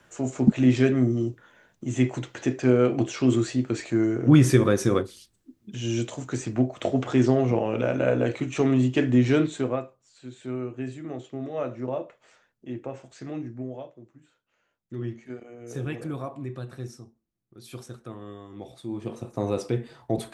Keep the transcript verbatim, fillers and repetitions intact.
Faut, faut que les jeunes, ils, ils écoutent peut-être euh, autre chose aussi, parce que Oui, c'est vrai, c'est vrai. je trouve que c'est beaucoup trop présent. Genre, la, la, la culture musicale des jeunes se, ra- se, se résume en ce moment à du rap, et pas forcément du bon rap en plus. Oui. Donc, C'est euh, vrai que le voilà. rap n'est pas très sain sur certains morceaux, sur certains aspects. En tout